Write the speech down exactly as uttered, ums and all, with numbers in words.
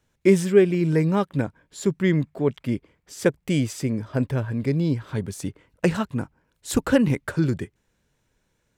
Israeli ꯂꯩꯉꯥꯛꯅ supreme ꯀꯣꯔꯠꯀꯤ ꯁꯛꯇꯤꯁꯤꯡ ꯍꯟꯊꯍꯟꯒꯅꯤ ꯍꯥꯏꯕꯁꯤ ꯑꯩꯍꯥꯛꯅ ꯁꯨꯛꯈꯟ-ꯍꯦꯛ -ꯈꯜꯂꯨꯗꯦ ꯫